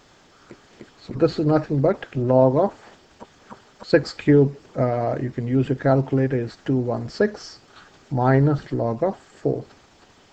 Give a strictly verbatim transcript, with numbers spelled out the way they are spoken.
So this is nothing but log of six cube. Uh, you can use your calculator, is two hundred sixteen minus log of four.